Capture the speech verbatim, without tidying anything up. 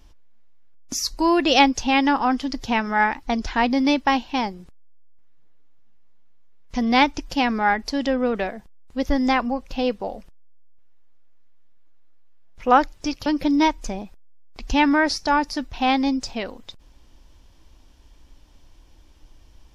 Screw the antenna onto the camera and tighten it by hand. Connect the camera to the router with a network cable. Plugged it when connected, the camera starts to pan and tilt.